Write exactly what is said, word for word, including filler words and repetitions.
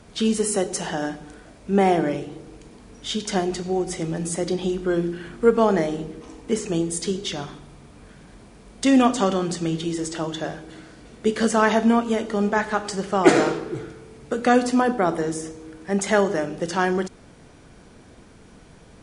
Jesus said to her, "Mary." She turned towards him and said in Hebrew, "Rabboni," this means teacher. "Do not hold on to me," Jesus told her, "because I have not yet gone back up to the Father, but go to my brothers and tell them that I am returning."